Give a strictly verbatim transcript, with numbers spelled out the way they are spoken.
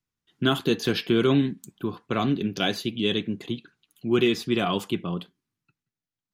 Nach der Zerstörung durch Brand im Dreißigjährigen Krieg wurde es wieder aufgebaut.